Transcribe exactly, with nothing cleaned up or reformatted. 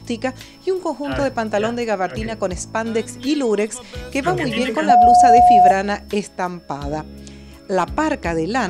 y un conjunto de pantalón de gabardina con spandex y lurex que va muy bien con la blusa de fibrana estampada. La parca de lana